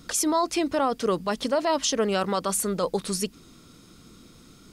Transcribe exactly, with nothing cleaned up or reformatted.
Maksimal temperaturu Bakıda və Abşeron yarımadasında otuz iki